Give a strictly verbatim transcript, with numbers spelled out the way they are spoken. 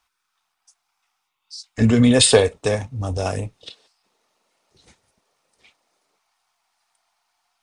Nel duemilasette, ma dai.